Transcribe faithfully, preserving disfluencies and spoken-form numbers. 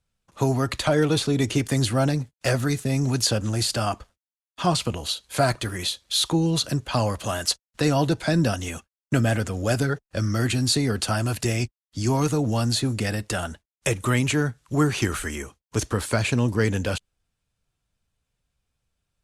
who work tirelessly to keep things running, everything would suddenly stop. Hospitals, factories, schools, and power plants, they all depend on you. No matter the weather, emergency, or time of day, you're the ones who get it done. At Grainger, we're here for you with professional-grade industrial